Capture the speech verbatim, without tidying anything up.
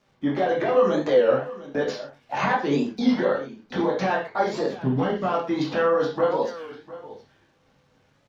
You've got a government there that's happy, eager to attack ISIS, to wipe out these terrorist rebels.